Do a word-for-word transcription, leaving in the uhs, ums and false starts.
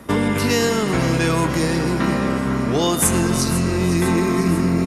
天留给我自己。